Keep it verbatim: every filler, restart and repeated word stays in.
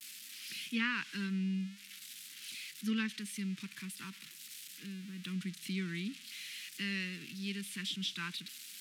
Ja, ähm, so läuft das hier im Podcast ab, äh, bei Don't Read Theory. Äh, jede Session startet